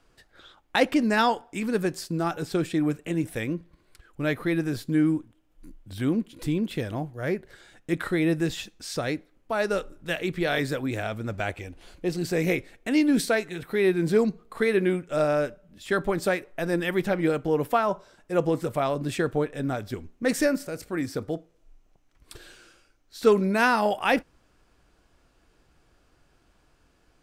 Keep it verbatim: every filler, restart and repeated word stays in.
I can now, even if it's not associated with anything, when I created this new Zoom team channel, right, it created this site by the, the A P Is that we have in the back end. Basically saying, hey, any new site that's created in Zoom, create a new uh, SharePoint site, and then every time you upload a file, it uploads the file into SharePoint and not Zoom. Makes sense? That's pretty simple. So now I